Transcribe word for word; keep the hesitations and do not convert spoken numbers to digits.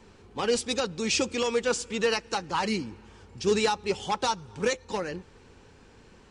মাননীয় স্পিকার, দুইশো কিলোমিটার স্পিডের একটা গাড়ি যদি আপনি হঠাৎ ব্রেক করেন